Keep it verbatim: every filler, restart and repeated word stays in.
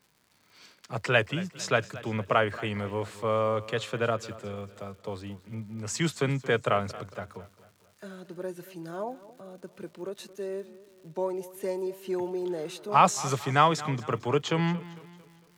атлети, след като направиха име в uh, Кетч Федерацията, този насилствен театрален спектакъл? А, добре, за финал а, да препоръчате бойни сцени, филми, нещо. Аз за финал искам да препоръчам